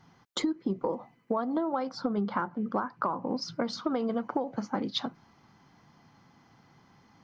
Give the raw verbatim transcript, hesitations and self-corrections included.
Two people, one in a white swimming cap and black goggles, are swimming in a pool beside each other.